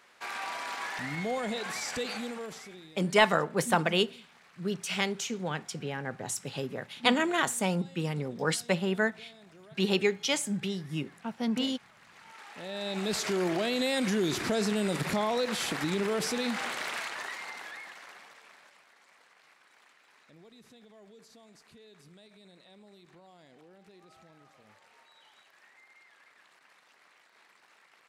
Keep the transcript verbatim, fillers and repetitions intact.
Morehead State University endeavor with somebody, we tend to want to be on our best behavior. And I'm not saying be on your worst behavior, behavior, just be you. Authentic. Be. And Mister Wayne Andrews, president of the college, of the university. And what do you think of our Woodsongs kids, Megan and Emily Bryant? Weren't they just wonderful?